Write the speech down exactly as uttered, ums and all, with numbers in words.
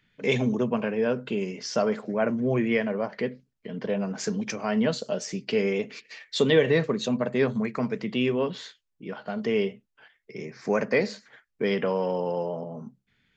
Es un grupo en realidad que sabe jugar muy bien al básquet, que entrenan hace muchos años, así que son divertidos porque son partidos muy competitivos y bastante eh, fuertes, pero